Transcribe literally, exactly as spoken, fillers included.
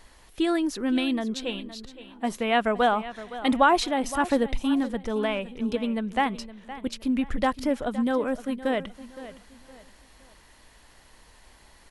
Feelings remain unchanged, as they ever will, and why should I suffer the pain of a delay in giving them vent, which can be productive of no earthly good?